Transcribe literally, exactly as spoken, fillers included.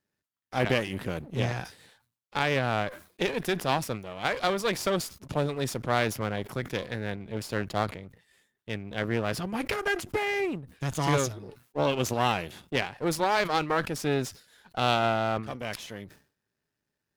I bet you could. Yeah. yeah. I uh, it, it's awesome though. I, I was like so pleasantly surprised when I clicked it and then it started talking, and I realized, oh my god, that's Bane. That's so, awesome. Well, it was live. Yeah, it was live on Marcus's um, comeback stream.